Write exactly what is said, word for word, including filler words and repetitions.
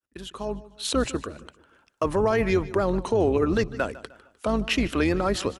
It is called surturbrand, a variety of brown coal or lignite, found chiefly in Iceland.